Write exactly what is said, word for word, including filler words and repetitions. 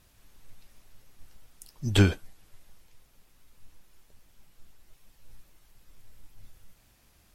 deux.